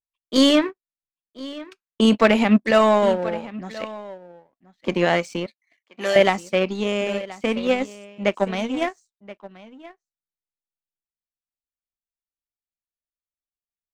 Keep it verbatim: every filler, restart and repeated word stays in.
Y, y, y por ejemplo, y por ejemplo, no sé, no sé, ¿qué te iba a decir? Lo de la serie, lo de la series serie, de comedia. Series de comedia.